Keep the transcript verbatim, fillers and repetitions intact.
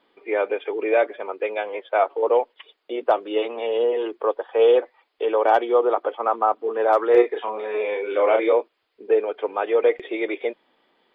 de seguridad que se mantengan en ese aforo y también el proteger el horario de las personas más vulnerables, que son el horario de nuestros mayores, que sigue vigente.